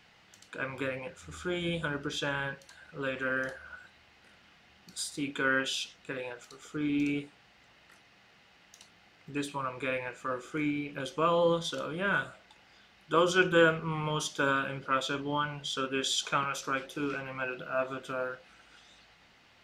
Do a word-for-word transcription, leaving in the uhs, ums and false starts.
I'm getting it for free, one hundred percent. Later, stickers, getting it for free. This one I'm getting it for free as well. So yeah, those are the most uh, impressive ones. So this Counter-Strike two animated avatar